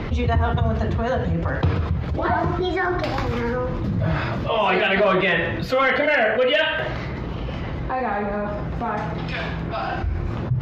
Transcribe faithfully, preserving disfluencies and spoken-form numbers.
need you to help him with the toilet paper. What? He's okay now. Oh, I gotta go again. Sawyer, come here, would ya? I gotta go. Bye. Bye.